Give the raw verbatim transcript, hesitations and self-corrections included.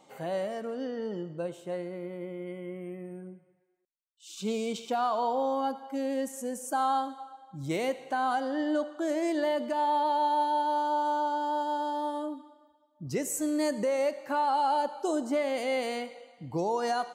खैरुल बशर। शीशा ओ अक्स सा ये ताल्लुक लगा, जिसने देखा तुझे गोया